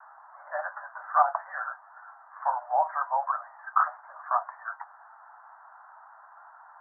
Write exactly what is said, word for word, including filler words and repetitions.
edited The Frontier for Walter Moberly's Christian Frontier.